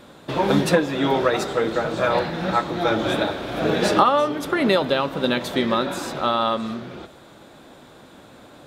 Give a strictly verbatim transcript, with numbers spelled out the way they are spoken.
In terms of your race program, how, how confirmed is that? Um, it's pretty nailed down for the next few months. Um,